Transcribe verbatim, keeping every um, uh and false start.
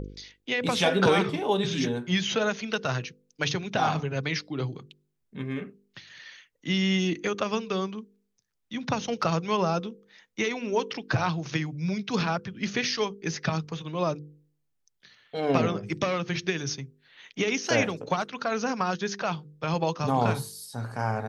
E aí passou já de um noite carro. Ou de dia? Isso, isso era fim da tarde. Mas tinha muita ah. árvore, era bem escura a rua. Uhum. E eu tava andando, e passou um carro do meu lado, e aí um outro carro veio muito rápido e fechou esse carro que passou do meu lado. Hum. Parou, e parou na frente dele, assim. E aí saíram certo. quatro caras armados desse carro, pra roubar o carro Nossa, do cara. Nossa, cara.